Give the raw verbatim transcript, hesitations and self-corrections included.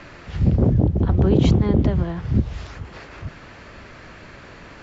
обычное тв